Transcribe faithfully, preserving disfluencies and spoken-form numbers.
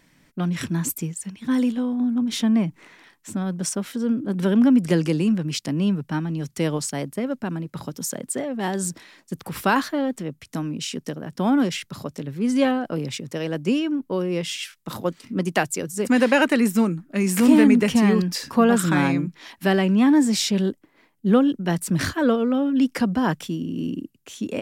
לא נכנסתי, זה נראה לי לא, לא משנה. זאת אומרת, בסוף זה, הדברים גם מתגלגלים ומשתנים, ופעם אני יותר עושה את זה, ופעם אני פחות עושה את זה, ואז זו תקופה אחרת, ופתאום יש יותר תיאטרון, או יש פחות טלוויזיה, או יש יותר ילדים, או יש פחות מדיטציות. זה... את מדברת על איזון, על איזון כן, ומידתיות כן, כל בחיים. הזמן. ועל העניין הזה של לא, בעצמך לא, לא להיקבע, כי, כי